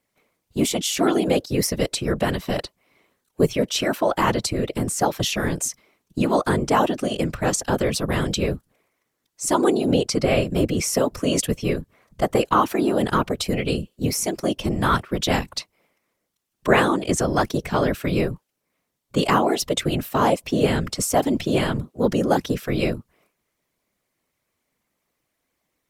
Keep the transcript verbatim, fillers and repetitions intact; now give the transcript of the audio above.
You should surely make use of it to your benefit. With your cheerful attitude and self-assurance, you will undoubtedly impress others around you. Someone you meet today may be so pleased with you that they offer you an opportunity you simply cannot reject. Brown is a lucky color for you. The hours between five p.m. to seven p.m. will be lucky for you.